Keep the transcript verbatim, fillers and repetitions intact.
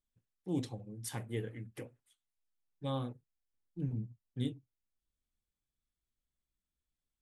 不同产业的运用。那嗯，你